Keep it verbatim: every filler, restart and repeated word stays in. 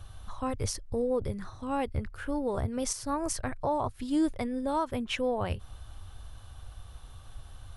heart is old and hard and cruel, and my songs are all of youth and love and joy.